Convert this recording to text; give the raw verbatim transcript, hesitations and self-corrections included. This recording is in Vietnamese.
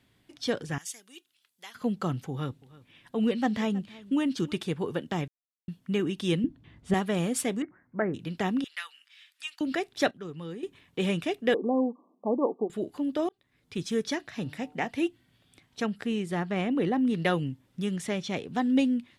trợ giá xe buýt đã không còn phù hợp. Ông Nguyễn Văn Thanh, nguyên Chủ tịch Hiệp hội Vận tải nêu ý kiến giá vé xe buýt bảy đến tám nghìn đồng, nhưng cung cách chậm đổi mới để hành khách đợi lâu, thái độ phục vụ không tốt thì chưa chắc hành khách đã thích. Trong khi giá vé mười lăm nghìn đồng nhưng xe chạy văn minh,